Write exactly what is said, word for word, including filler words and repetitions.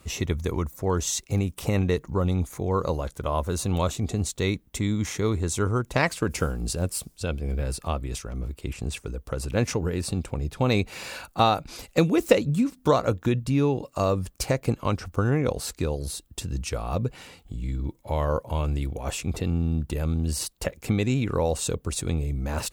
initiative that would force any candidate running for elected office in Washington state to show his or her tax returns. That's something that has obvious ramifications for the presidential race in twenty twenty. Uh, and with that, you've brought a good deal of tech and entrepreneurial skills to the job. You are on the Washington Dems Tech Committee. You're also pursuing a master's